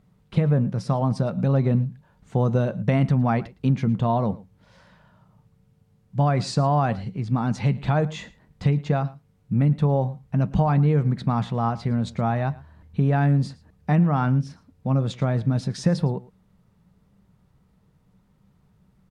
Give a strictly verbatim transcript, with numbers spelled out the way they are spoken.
Kevin the Silencer Billigan for the bantamweight interim title. By his side is Martin's head coach, teacher, mentor and a pioneer of mixed martial arts here in Australia. He owns and runs one of Australia's most successful